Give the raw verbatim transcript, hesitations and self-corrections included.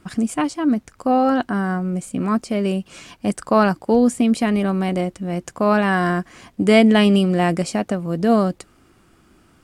מכניסה שם את כל המשימות שלי, את כל הקורסים שאני לומדת, ואת כל הדדליינים להגשת עבודות.